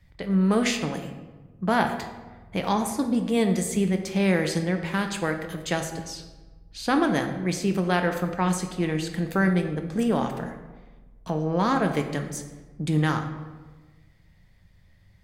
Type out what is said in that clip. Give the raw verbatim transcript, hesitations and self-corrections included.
emotionally, but they also begin to see the tears in their patchwork of justice. Some of them receive a letter from prosecutors confirming the plea offer. A lot of victims do not.